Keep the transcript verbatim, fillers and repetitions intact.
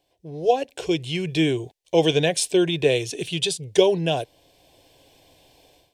What could you do over the next thirty days if you just go nuts?